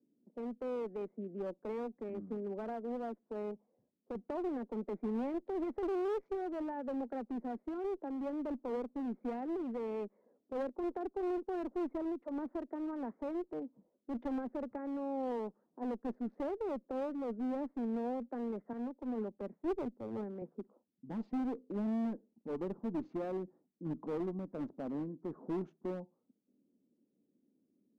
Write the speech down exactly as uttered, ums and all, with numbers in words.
la gente decidió. Creo que mm. sin lugar a dudas fue, fue todo un acontecimiento y es el inicio de la democratización también del Poder Judicial y de poder contar con un Poder Judicial mucho más cercano a la gente, mucho más cercano a lo que sucede todos los días y no tan lejano como lo percibe el pueblo de México. ¿Va a ser un Poder Judicial incólume, transparente, justo,